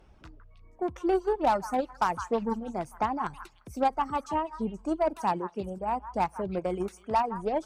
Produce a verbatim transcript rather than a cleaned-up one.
कुठलीही व्यावसायिक पार्श्वभूमी नसताना स्वतःच्या हिमतीवर चालू केलेल्या कॅफे मिडल ईस्टला यश